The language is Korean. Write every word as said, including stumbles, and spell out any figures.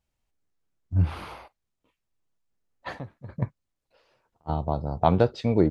아, 맞아. 남자친구